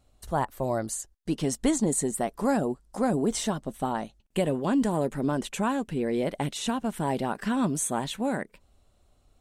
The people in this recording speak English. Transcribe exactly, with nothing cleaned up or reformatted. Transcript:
platforms. Because businesses that grow, grow with Shopify. Get a one dollar per month trial period at shopify.com slash work.